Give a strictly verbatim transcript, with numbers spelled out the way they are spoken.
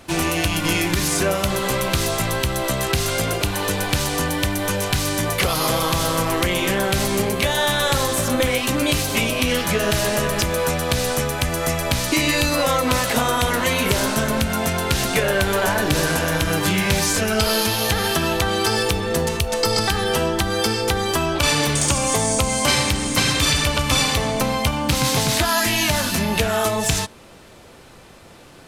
Need you so. Korean girls make me feel good. You are my Korean girl, I love you so.